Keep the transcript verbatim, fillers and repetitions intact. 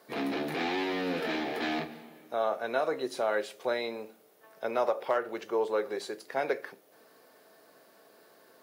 Uh, another guitar is playing another part which goes like this. It's kind of